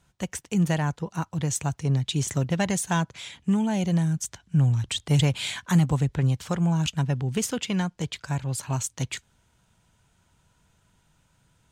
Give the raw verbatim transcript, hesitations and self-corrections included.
text inzerátu a odeslat ji na číslo devadesát nula jedenáct nula čtyři anebo vyplnit formulář na webu vysočina tečka rozhlas tečka cé zet.